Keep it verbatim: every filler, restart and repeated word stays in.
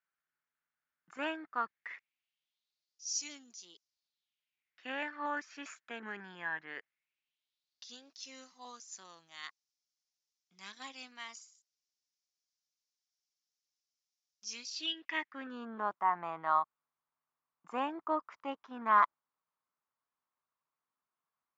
全国瞬時警報システムによる緊急放送が流れます。受信確認のための全国的な